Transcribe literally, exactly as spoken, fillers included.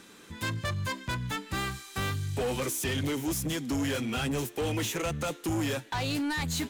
Повар сельмы в ус не дуя нанял в помощь рататуя. А иначе